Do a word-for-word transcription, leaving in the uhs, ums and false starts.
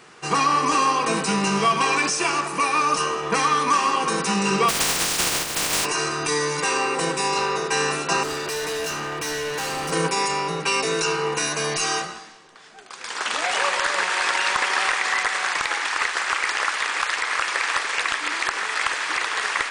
Come on and do the morning shuffle. Come on and do the